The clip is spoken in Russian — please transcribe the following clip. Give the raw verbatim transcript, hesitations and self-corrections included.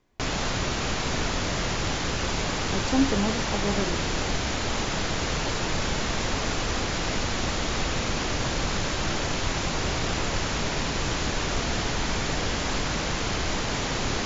О чем ты можешь поговорить?